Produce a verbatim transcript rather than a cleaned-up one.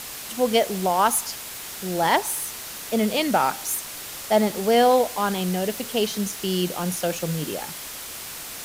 will get lost less in an inbox than it will on a notifications feed on social media.